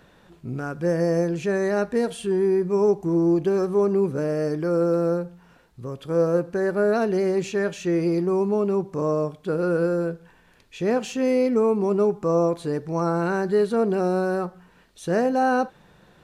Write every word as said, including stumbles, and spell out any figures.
Ma belle, j'ai aperçu beaucoup de vos nouvelles. Votre père allait chercher l'aumône aux portes. Chercher l'aumône aux portes, c'est point un déshonneur, c'est la